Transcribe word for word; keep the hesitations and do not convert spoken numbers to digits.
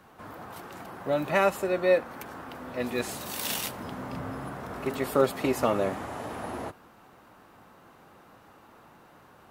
Run past it a bit and just get your first piece on there.